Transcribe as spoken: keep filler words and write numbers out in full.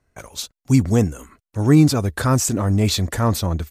battles, we win them. Marines are the constant our nation counts on to